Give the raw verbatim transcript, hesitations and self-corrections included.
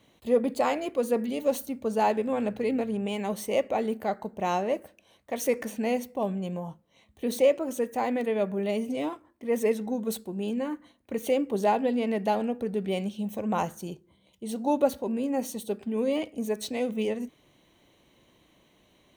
Pri običajni pozabljivosti pozabimo na primer imena oseb ali kak opravek, kar se kasneje spomnimo. Pri osebah z Alzheimerjevo boleznijo gre za izgubo spomina, predvsem pozabljanje nedavno pridobljenih informacij. Izguba spomina se stopnjuje in začne ovirati